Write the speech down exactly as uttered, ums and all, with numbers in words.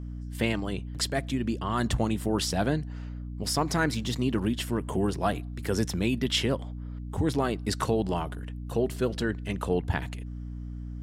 family expect you to be on twenty-four seven, well, sometimes you just need to reach for a Coors Light because it's made to chill. Coors Light is cold lagered, cold filtered, and cold packaged.